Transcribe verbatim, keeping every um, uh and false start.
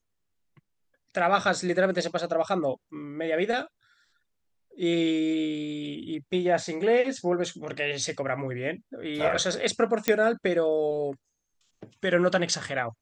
trabajas, literalmente se pasa trabajando media vida y, y pillas inglés, vuelves porque se cobra muy bien. Y, o Claro. sea, es proporcional, pero, pero no tan exagerado.